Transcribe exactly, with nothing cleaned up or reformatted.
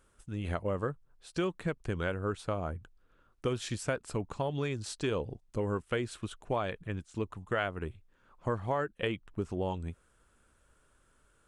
He, however, still kept him at her side, though she sat so calmly and still, though her face was quiet in its look of gravity. Her heart ached with longing.